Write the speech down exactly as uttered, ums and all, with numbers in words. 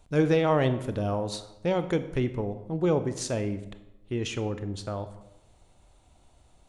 Though they are infidels, they are good people and will be saved, he assured himself.